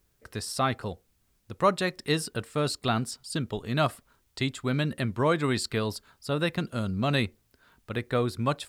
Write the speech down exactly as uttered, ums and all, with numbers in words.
this cycle. The project is, at first glance, simple enough. Teach women embroidery skills so they can earn money. But it goes much